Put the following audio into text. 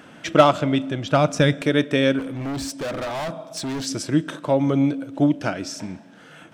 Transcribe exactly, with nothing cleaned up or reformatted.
Sprache mit dem Staatssekretär muss der Rat zuerst das Rückkommen gutheißen.